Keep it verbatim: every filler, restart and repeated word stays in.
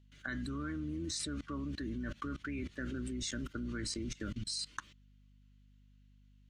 A Durham minister prone to inappropriate television conversations.